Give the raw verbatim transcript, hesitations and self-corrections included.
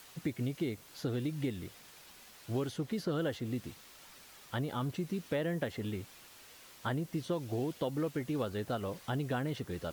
पिकनिकेक सहलीक गेल्लीं. वर्सुकी सहल आशिल्ली ती. आनी आमची ती पॅरंट आशिल्ली. आनी तिचो घोव तबलो पेटी वाजयतालो आनी गाणें शिकयतालो.